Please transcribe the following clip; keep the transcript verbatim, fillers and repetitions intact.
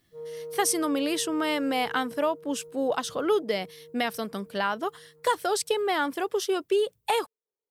Θα συνομιλήσουμε με ανθρώπους που ασχολούνται με αυτόν τον κλάδο, καθώς και με ανθρώπους οι οποίοι έχουν